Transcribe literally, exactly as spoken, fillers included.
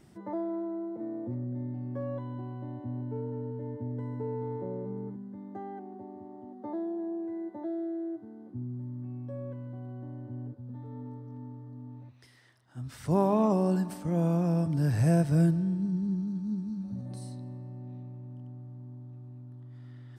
I'm falling from the heavens,